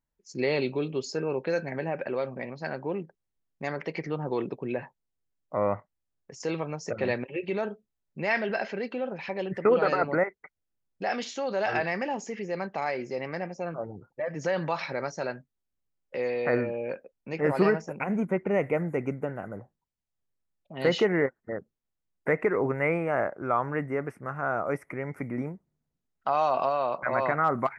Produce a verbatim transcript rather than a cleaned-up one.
اللي هي الجولد والسيلفر وكده نعملها بالوانهم، يعني مثلا الجولد نعمل تيكت لونها جولد كلها. اه السيلفر نفس تمام. الكلام. الريجولار نعمل بقى في الريجولار الحاجه اللي انت بتقول السودا عليها بقى دي. بلاك. لا مش سودا، لا ولا نعملها صيفي زي ما انت عايز، يعني نعملها مثلا ولا- لا ديزاين بحر مثلا. حلو. آه نكتب عليها صورة، مثلا. عندي فكرة جامدة جدا نعملها. ماشي. فاكر فاكر أغنية لعمرو دياب اسمها آيس كريم في جليم، اه اه لما كان اه على البحر